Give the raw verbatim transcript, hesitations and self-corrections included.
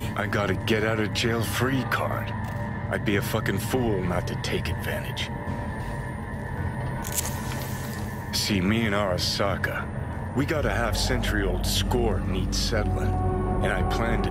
I got a get out of jail free card. I'd be a fucking fool not to take advantage. See, me and Arasaka, we got a half-century-old score needs settling, and I plan to